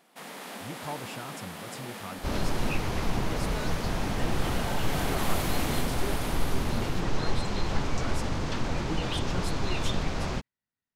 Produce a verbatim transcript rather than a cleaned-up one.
You call the shots on what's in your podcast. Yes, sir. Then you can all have your podcast. We can make your price to your present. We have just